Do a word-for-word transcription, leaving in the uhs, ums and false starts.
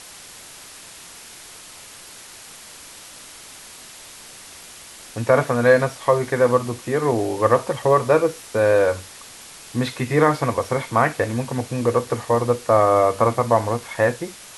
انت عارف انا لاقي ناس صحابي كده برضو كتير وجربت الحوار ده، بس آه، مش كتير عشان ابقى صريح معاك. يعني ممكن اكون جربت الحوار ده بتاع تلات اربع مرات في حياتي.